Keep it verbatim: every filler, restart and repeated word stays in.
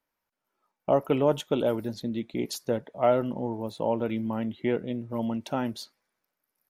Archaeological evidence indicates that iron ore was already mined here in Roman times.